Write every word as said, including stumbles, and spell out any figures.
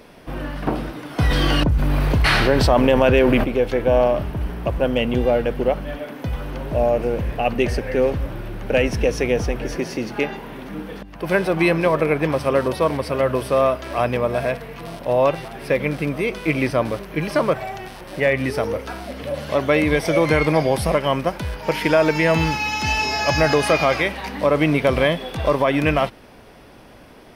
Friends सामने हमारे Udupi cafe का अपना मेन्यू कार्ड है पूरा, और आप देख सकते हो प्राइस कैसे कैसे हैं किस किस चीज़ के। तो फ्रेंड्स अभी हमने ऑर्डर कर दिया मसाला डोसा, और मसाला डोसा आने वाला है। और सेकंड थिंग थी इडली सांभर, इडली सांभर या इडली सांभर। और भाई वैसे तो देहरादून में बहुत सारा काम था, पर फिलहाल अभी हम अपना डोसा खा के और अभी निकल रहे हैं। और वायु ने ना